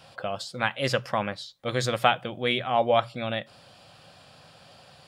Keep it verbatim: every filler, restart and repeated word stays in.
podcast, and that is a promise because of the fact that we are working on it